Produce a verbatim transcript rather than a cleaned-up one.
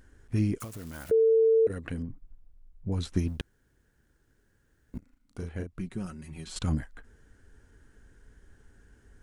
The other matter that disturbed him was the d- that had begun in his stomach.